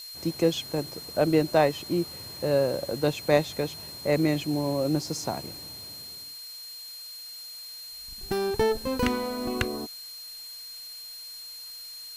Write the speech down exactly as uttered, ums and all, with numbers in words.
portanto, ambientais e uh, das pescas é mesmo necessária.